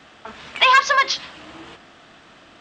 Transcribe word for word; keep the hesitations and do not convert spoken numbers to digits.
They have so much